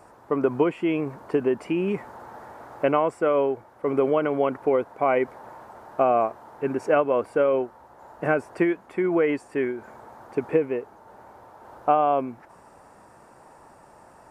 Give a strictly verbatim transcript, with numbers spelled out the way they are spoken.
from the bushing to the T, and also from the one and one fourth pipe uh, in this elbow. So it has two two ways to to pivot. Um,